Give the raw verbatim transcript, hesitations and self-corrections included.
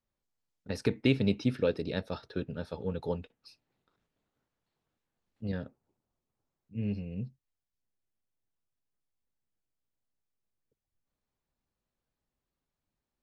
Es gibt definitiv Leute, die einfach töten, einfach ohne Grund. Ja. Mhm.